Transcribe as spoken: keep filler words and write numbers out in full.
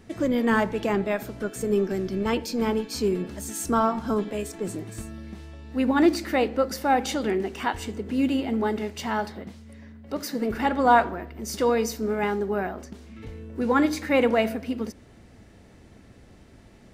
Declan and I began Barefoot Books in England in nineteen ninety-two as a small, home-based business. We wanted to create books for our children that captured the beauty and wonder of childhood, books with incredible artwork and stories from around the world. We wanted to create a way for people to